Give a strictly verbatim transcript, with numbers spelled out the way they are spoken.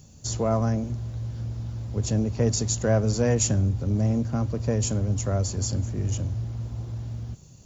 swelling, which indicates extravasation, the main complication of intraosseous infusion.